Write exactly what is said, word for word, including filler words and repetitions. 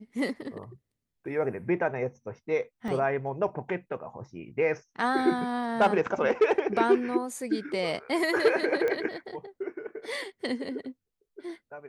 うん、というわけで、ベタなやつとして、はい。ドラえもんのポケットが欲しいです。ダメあですか、それ。ー、万能すぎて。もうダメ